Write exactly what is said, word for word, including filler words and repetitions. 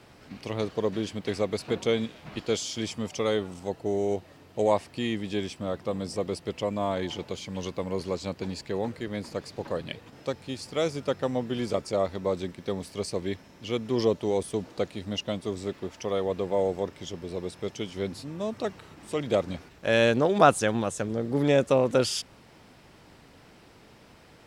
Trochę porobiliśmy tych zabezpieczeń i też szliśmy wczoraj wokół Oławki i widzieliśmy, jak tam jest zabezpieczona i że to się może tam rozlać na te niskie łąki, więc tak spokojniej. Taki stres i taka mobilizacja chyba dzięki temu stresowi, że dużo tu osób, takich mieszkańców zwykłych wczoraj ładowało worki, żeby zabezpieczyć, więc no tak solidarnie. E, no umacniam, umacniam. No, głównie to też